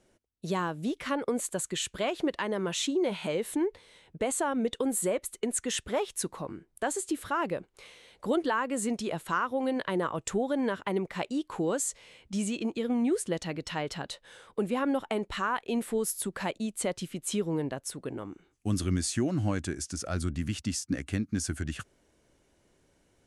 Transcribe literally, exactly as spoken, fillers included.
Ja, wie kann uns das Gespräch mit einer Maschine helfen, besser mit uns selbst ins Gespräch zu kommen? Das ist die Frage. Grundlage sind die Erfahrungen einer Autorin nach einem K I-Kurs, die sie in ihrem Newsletter geteilt hat. Und wir haben noch ein paar Infos zu K I-Zertifizierungen dazu genommen. Unsere Mission heute ist es also, die wichtigsten Erkenntnisse für dich